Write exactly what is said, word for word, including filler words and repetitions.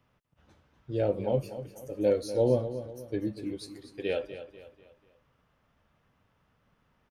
Я вновь предоставляю слово представителю Секретариата.